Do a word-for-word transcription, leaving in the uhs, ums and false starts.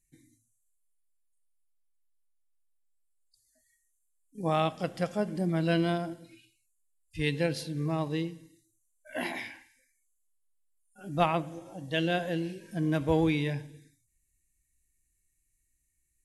وقد تقدم لنا في درس الماضي بعض الدلائل النبوية